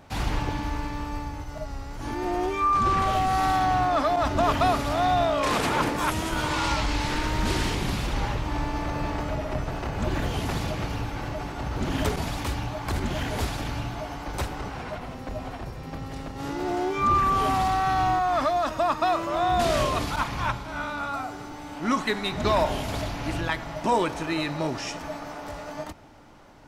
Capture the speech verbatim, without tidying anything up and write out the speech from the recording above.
Look at me go. It's like poetry in motion.